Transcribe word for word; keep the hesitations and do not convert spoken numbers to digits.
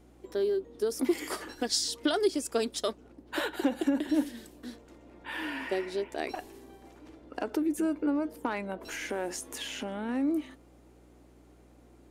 To do skutku, aż plany się skończą. Także tak. A tu widzę nawet fajna przestrzeń.